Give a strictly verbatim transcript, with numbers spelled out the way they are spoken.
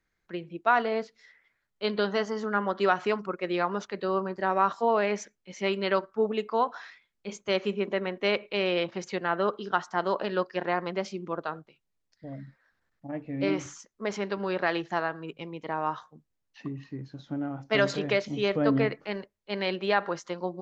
principales. Entonces es una motivación porque digamos que todo mi trabajo es ese dinero público esté eficientemente eh, gestionado y gastado en lo que realmente es importante. Claro. Ay, qué bien. Es, me siento muy realizada en mi, en mi trabajo. Sí, sí, eso suena bastante. Pero sí que es cierto que en, en el día pues tengo